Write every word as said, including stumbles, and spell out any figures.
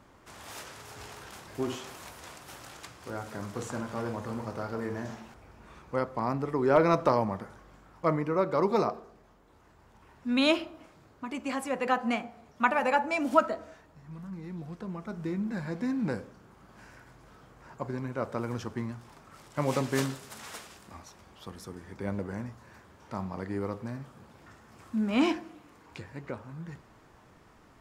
Push ඔයා campus යන කාලේ මටම කතා කරේ නෑ. ඔයා පාන්දරට උයාගෙනත් ආවා මට. ඔයා මීට වඩා ගරු කළා. මේ මට ඉතිහාසෙ වැදගත් නෑ. මට වැදගත් මේ මොහොත. එහෙමනම් මේ මොහොත මට දෙන්න හැදෙන්න. අපි දැන් හෙට අත්අල්ලගෙන shopping යමු. හැමෝටම පේන්න. sorry sorry හෙට යන්න බෑනේ. තාම මලගේ ඉවරත් නෑනේ. මේ කෑ ගහන්නේ.